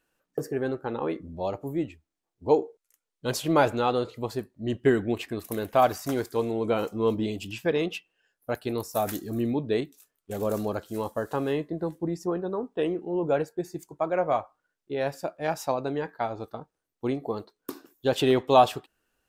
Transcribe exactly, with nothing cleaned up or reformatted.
se inscrever no canal e bora pro vídeo. Go! Antes de mais nada, antes que você me pergunte aqui nos comentários, sim, eu estou num lugar, num ambiente diferente. Para quem não sabe, eu me mudei e agora eu moro aqui em um apartamento, então por isso eu ainda não tenho um lugar específico para gravar. E essa é a sala da minha casa, tá? Por enquanto. Já tirei o plástico